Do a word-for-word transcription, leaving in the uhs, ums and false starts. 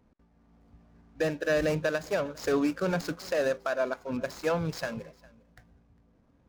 Dentro de la instalación se ubica una subsede para la Fundación Mi Sangre.